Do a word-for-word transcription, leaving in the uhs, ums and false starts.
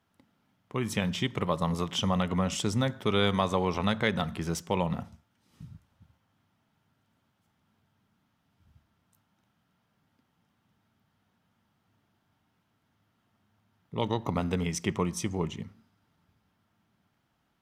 Policjanci prowadzą zatrzymanego mężczyznę, który ma założone kajdanki zespolone. Logo Komendy Miejskiej Policji w Łodzi.